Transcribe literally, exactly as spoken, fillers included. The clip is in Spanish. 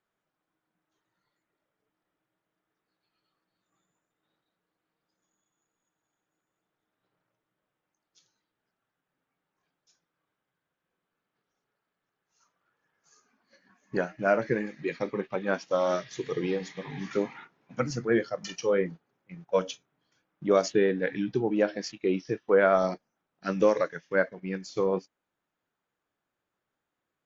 Ya, la verdad es que viajar por España está súper bien, súper bonito. Aparte se puede viajar mucho en, en coche. Yo hace el, el último viaje sí que hice fue a Andorra, que fue a comienzos